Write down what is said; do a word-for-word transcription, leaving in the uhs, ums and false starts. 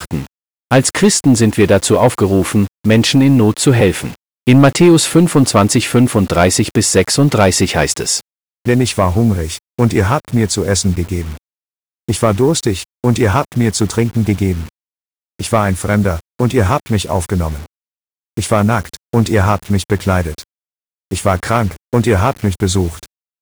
betrachten. Als Christen sind wir dazu aufgerufen, Menschen in Not zu helfen. In Matthäus fünfundzwanzig, fünfunddreißig bis sechsunddreißig heißt es: Denn ich war hungrig, und ihr habt mir zu essen gegeben. Ich war durstig, und ihr habt mir zu trinken gegeben. Ich war ein Fremder, und ihr habt mich aufgenommen. Ich war nackt, und ihr habt mich bekleidet. Ich war krank, und ihr habt mich besucht.